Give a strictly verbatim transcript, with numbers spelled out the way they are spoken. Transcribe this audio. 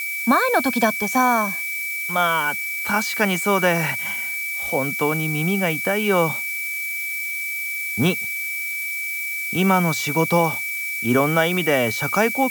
前の時だってさ。まあ確かにそうで、本当に耳が痛いよ。に、今の仕事、いろんな意味で社会貢献